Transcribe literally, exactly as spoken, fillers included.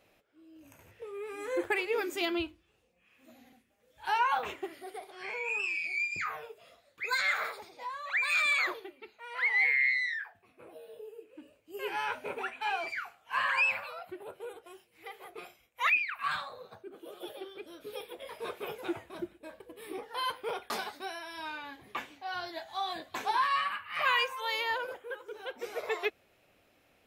What are you doing, Sammy? Oh!